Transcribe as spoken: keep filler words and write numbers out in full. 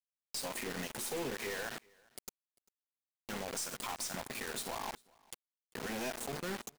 So if you were to make a folder here, you'll notice that it pops in over here as well. Get rid of that folder.